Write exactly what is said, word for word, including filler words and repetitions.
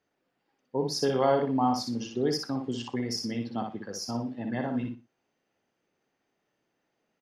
Observar o máximo de dois campos de conhecimento na aplicação é meramente